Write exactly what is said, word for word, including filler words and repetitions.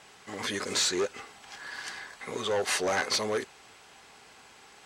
I don't know if you can see it. It was all flat. Somebody